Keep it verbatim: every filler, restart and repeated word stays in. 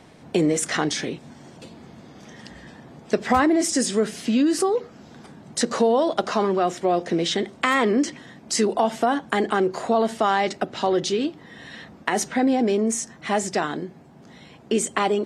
in this country. The Prime Minister's refusal to call a Commonwealth Royal Commission and to offer an unqualified apology, as Premier Minns has done, is adding